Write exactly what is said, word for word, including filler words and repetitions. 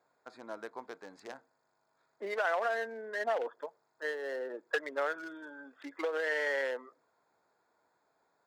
Nacional de Competencia? Y ahora en, en agosto eh, terminó el ciclo de